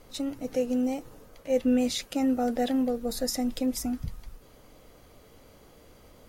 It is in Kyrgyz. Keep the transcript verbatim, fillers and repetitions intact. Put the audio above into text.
Чын этегине эрмешкен балдарың болбосо сен кимсиң?